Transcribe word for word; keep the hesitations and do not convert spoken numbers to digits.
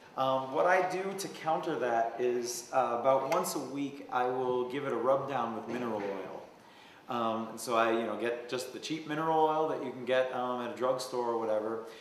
Um, what I do to counter that is uh, about once a week I will give it a rub down with mineral oil. Um, and so I you know, get just the cheap mineral oil that you can get um, at a drugstore or whatever,